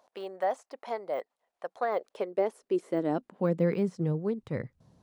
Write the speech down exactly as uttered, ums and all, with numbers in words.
Being thus dependent, the plant can best be set up where there is no winter.